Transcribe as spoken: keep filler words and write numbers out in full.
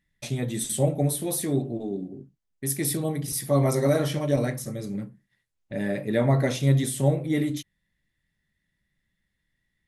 caixinha de som, como se fosse o, o- eu esqueci o nome que se fala, mas a galera chama de Alexa mesmo, né? É, ele é uma caixinha de som e ele